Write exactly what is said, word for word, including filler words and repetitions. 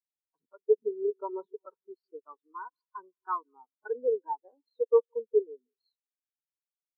Es pot definir com la superfície dels mars en calma perllongada sota els continents.